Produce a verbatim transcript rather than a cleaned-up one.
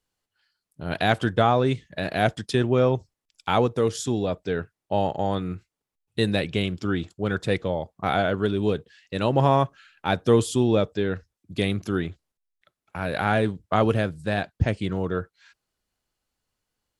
Uh, after Dolly, after Tidwell, I would throw Sewell up there on, on in that game three, winner take all. I, I really would. In Omaha, I'd throw Sewell up there, game three. I, I I would have that pecking order.